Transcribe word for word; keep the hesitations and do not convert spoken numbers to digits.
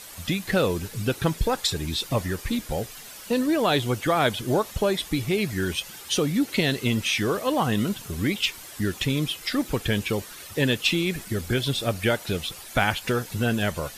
decode the complexities of your people, and realize what drives workplace behaviors so you can ensure alignment, reach your team's true potential, and achieve your business objectives faster than ever.